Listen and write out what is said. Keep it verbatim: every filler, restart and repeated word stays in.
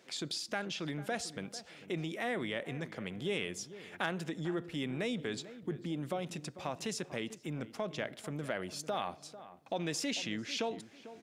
substantial investments in the area in the coming years, and that European neighbours would be invited to participate in the project from the very start. On this issue, Scholz